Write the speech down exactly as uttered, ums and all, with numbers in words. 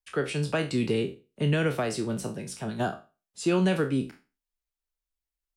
subscriptions by due date and notifies you when something's coming up, so you'll never be